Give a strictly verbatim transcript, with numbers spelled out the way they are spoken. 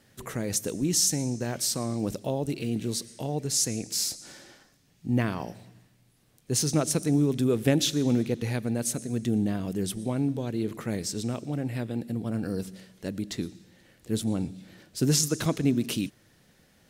Christ, that we sing that song with all the angels, all the saints now. This is not something we will do eventually when we get to heaven. That's something we do now. There's one body of Christ. There's not one in heaven and one on earth. That'd be two. There's one. So this is the company we keep.